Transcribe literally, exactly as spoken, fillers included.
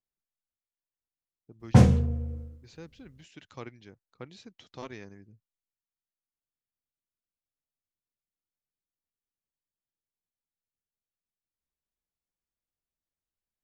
Ya böcek. Mesela bir, sürü- bir sürü karınca. Karınca seni tutar yani bir de.